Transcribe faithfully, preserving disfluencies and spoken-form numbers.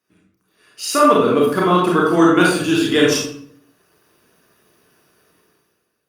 Some of them have come out to record messages against